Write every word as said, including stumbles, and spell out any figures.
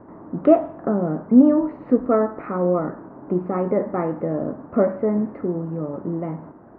get a new superpower decided by the person to your left.